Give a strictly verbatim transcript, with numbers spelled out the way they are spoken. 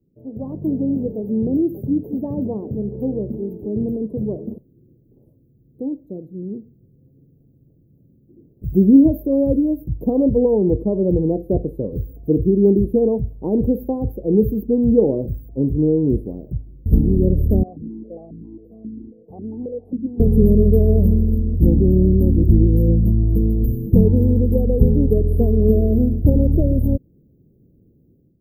to walk away with as many sweets as I want when coworkers bring them into work. Don't judge me. Do you have story ideas? Comment below and we'll cover them in the next episode. For the P D and D channel, I'm Chris Fox, and this has been your Engineering Newswire. You gotta stop. I'm gonna take you anywhere. Maybe we make a deal. Maybe together we can get somewhere. Any place.